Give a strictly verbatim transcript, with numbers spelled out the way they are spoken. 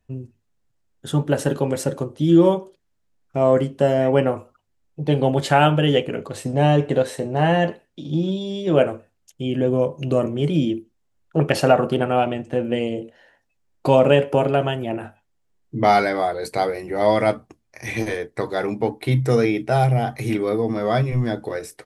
Mm, Es un placer conversar contigo. Ahorita, bueno, tengo mucha hambre, ya quiero cocinar, quiero cenar y bueno, y luego dormir y empezar la rutina nuevamente de correr por la mañana. Vale, vale, está bien. Yo ahora eh, tocaré un poquito de guitarra y luego me baño y me acuesto.